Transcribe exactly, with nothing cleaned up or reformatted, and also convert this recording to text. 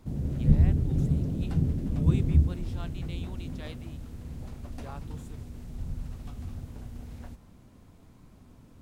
यह तुसें गी कोई बी परेशानी नेईं होनी चाहिदी। क्या तुस